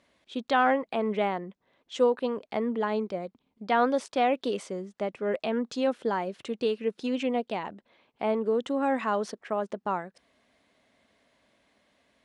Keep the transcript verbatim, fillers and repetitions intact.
She turned and ran, choking and blinded, down the staircases that were empty of life to take refuge in a cab and go to her house across the park.